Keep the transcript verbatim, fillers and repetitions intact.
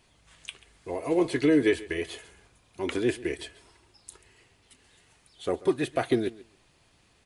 Right, I want to glue this bit onto this bit. So I'll put this back in the